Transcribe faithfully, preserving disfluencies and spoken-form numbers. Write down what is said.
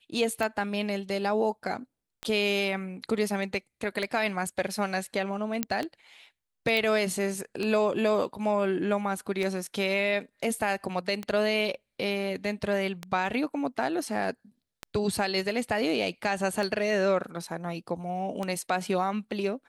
Y está también el de la Boca, que mm, curiosamente creo que le caben más personas que al Monumental, pero ese es lo, lo, como lo más curioso, es que está como dentro de, eh, dentro del barrio como tal, o sea, tú sales del estadio y hay casas alrededor, o sea, no hay como un espacio amplio